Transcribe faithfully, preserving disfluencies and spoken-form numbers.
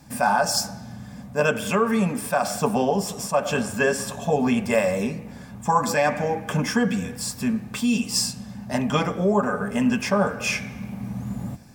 confess that observing festivals such as this holy day, for example, contributes to peace and good order in the church.